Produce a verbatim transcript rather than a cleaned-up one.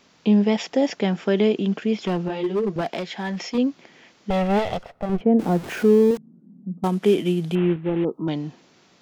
Investors can further increase their value by enhancing level expansion or through complete redevelopment.